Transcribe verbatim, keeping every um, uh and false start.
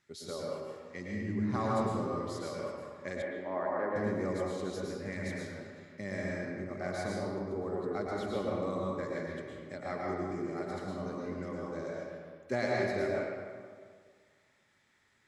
yourself, and you knew how to love yourself as you are. Everything else was just an enhancement. And, you know, as someone with daughters, I just fell in love with that energy. And I really did. I just want to let you know that that is that.